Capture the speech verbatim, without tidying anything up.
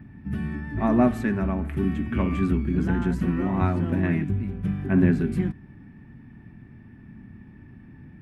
I love seeing that old footage of Cold Jizzle because they're just a wild band, and there's a